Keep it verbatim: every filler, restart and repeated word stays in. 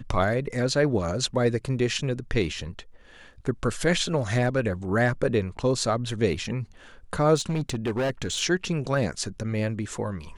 Occupied as I was by the condition of the patient, the professional habit of rapid and close observation caused me to direct a searching glance at the man before me.